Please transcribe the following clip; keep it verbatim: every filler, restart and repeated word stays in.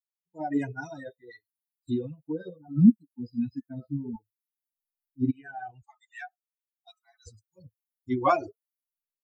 no haría nada, ya que si yo no puedo realmente, pues en ese caso iría a un familiar a traer esas cosas. Igual,